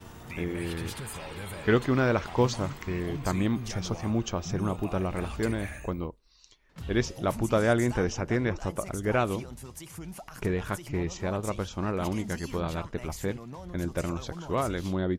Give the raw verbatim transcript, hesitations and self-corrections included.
Eh, creo que una de las cosas que también se asocia mucho a ser una puta en las relaciones es cuando eres la puta de alguien, te desatiende hasta tal grado que dejas que sea la otra persona la única que pueda darte placer en el terreno sexual. Es muy habitual